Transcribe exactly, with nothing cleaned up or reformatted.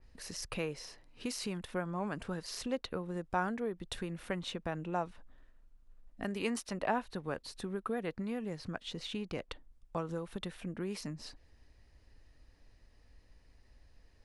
Max's case, he seemed for a moment to have slid over the boundary between friendship and love, and the instant afterwards to regret it nearly as much as she did, although for different reasons.